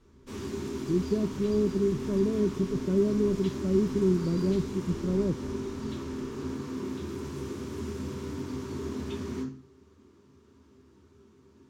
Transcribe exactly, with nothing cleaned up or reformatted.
Сейчас слово предоставляется постоянному представителю Багамских островов.